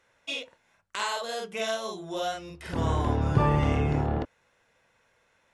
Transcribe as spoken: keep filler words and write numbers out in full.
I will go one call.